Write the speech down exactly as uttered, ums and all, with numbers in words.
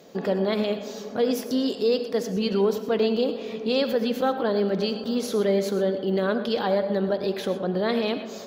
करना है और इसकी एक तस्बीह रोज़ पढ़ेंगे। ये वजीफ़ा कुरान मजीद की सूरह सूरह इनाम की आयत नंबर एक सौ पंद्रह है।